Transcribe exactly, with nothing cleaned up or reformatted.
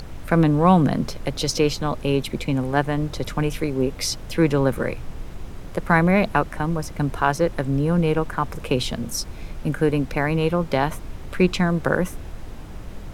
from enrollment at gestational age between eleven to twenty-three weeks through delivery. The primary outcome was a composite of neonatal complications, including perinatal death, preterm birth,